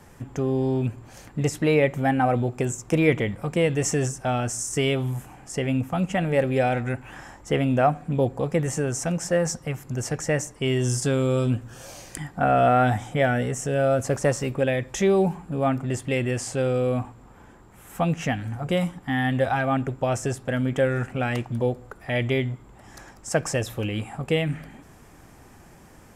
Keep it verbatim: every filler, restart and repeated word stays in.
to display it when our book is created. Okay, this is a save saving function where we are saving the book. Okay, this is a success. If the success is uh, uh, yeah is uh, success equal to true, we want to display this uh, function. Okay, and I want to pass this parameter like book added successfully. Okay,